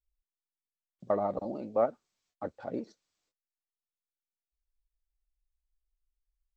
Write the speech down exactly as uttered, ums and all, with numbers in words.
बढ़ा रहा हूँ एक बार, अट्ठाईस,